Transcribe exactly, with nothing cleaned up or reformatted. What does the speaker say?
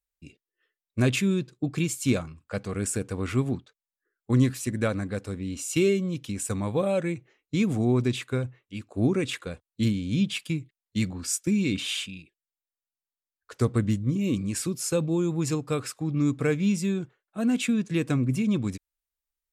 Ночуют у крестьян, которые с этого живут. У них всегда наготове и сенники, и самовары, и водочка, и курочка, и яички, и густые щи. Кто победнее, несут с собою в узелках скудную провизию, а ночуют летом где-нибудь